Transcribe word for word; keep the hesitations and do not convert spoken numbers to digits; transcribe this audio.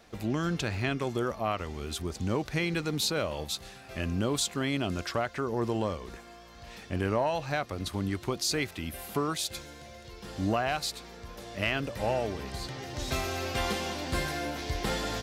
have learned to handle their Ottawas with no pain to themselves and no strain on the tractor or the load. And it all happens when you put safety first, last, and always.